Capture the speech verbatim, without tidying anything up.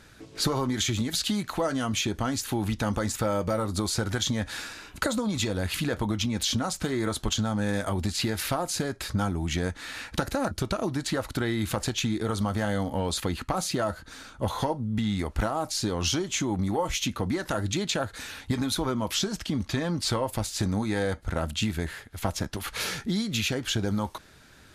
Sławomir Sieźniewski, kłaniam się Państwu, witam Państwa bardzo serdecznie. W każdą niedzielę, chwilę po godzinie trzynastej rozpoczynamy audycję Facet na luzie. Tak, tak, to ta audycja, w której faceci rozmawiają o swoich pasjach, o hobby, o pracy, o życiu, miłości, kobietach, dzieciach. Jednym słowem o wszystkim tym, co fascynuje prawdziwych facetów. I dzisiaj przede mną